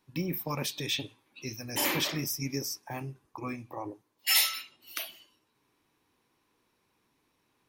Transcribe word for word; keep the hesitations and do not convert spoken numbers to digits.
Deforestation is an especially serious and growing problem.